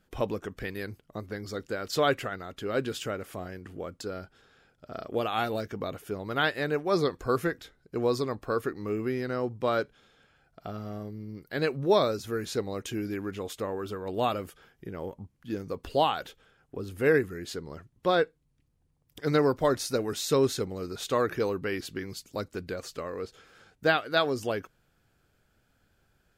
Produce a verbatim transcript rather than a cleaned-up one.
public opinion on things like that. So I try not to. I just try to find what uh, uh, what I like about a film. And I and it wasn't perfect. It wasn't a perfect movie, you know, but um, and it was very similar to the original Star Wars. There were a lot of, you know, you know, the plot was very, very similar. But and there were parts that were so similar. The Star Killer base being like the Death Star was that that was like